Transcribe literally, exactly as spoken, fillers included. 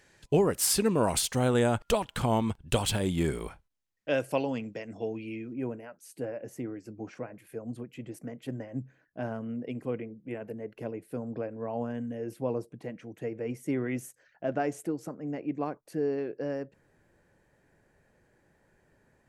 or at cinema australia dot com dot a u. Uh, following Ben Hall, you you announced uh, a series of Bushranger films, which you just mentioned then, um, including you know the Ned Kelly film Glenrowan, as well as potential T V series. Are they still something that you'd like to? Uh...